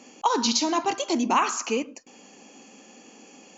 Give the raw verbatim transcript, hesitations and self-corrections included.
Oggi c'è una partita di basket?